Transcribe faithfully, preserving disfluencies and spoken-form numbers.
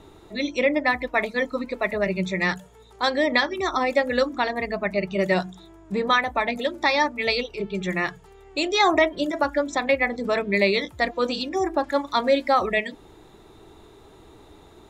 இரண்டு நாட்டு படைகள் குவிக்கப்பட்டு வருகின்றன. அங்கு நவீன ஆயுதங்களும் களமிறங்கப்பட்டிருக்கிறது. விமான படைகளும் தயார் நிலையில் இருக்கின்றன. இந்தியாவுடன் இந்த பக்கம் சண்டை நடந்து வரும் நிலையில் தற்போது இன்னொரு பக்கம் அமெரிக்காவுடனும்